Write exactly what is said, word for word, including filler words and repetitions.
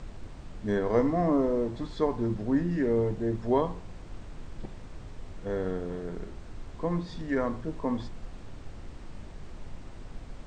Mais vraiment, euh, toutes sortes de bruits, euh, des voix, euh, comme si, un peu comme si